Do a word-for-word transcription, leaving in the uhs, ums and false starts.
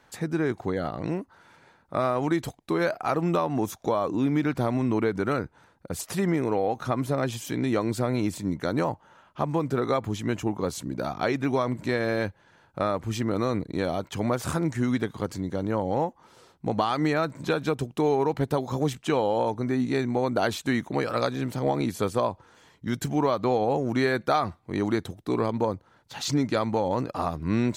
새들의 고향. 아, 우리 독도의 아름다운 모습과 의미를 담은 노래들을 스트리밍으로 감상하실 수 있는 영상이 있으니까요. 한번 들어가 보시면 좋을 것 같습니다. 아이들과 함께 아, 보시면은 예, 정말 산 교육이 될 것 같으니까요. 뭐 마음이야 진짜 저 독도로 배 타고 가고 싶죠. 근데 이게 뭐 날씨도 있고 뭐 여러 가지 좀 상황이 있어서 유튜브로라도 우리의 땅, 우리의 독도를 한번 자신 있게 한번 아, 음,